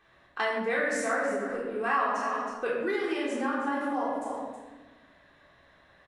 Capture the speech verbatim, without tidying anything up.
I'm very sorry to put you out, but really it is not my fault.